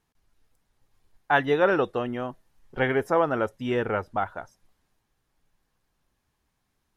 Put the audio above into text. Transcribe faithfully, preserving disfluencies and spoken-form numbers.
Al llegar el otoño, regresaban a las tierras bajas.